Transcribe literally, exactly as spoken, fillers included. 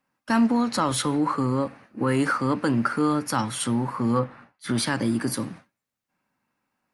甘波早熟禾为禾本科早熟禾属下的一个种。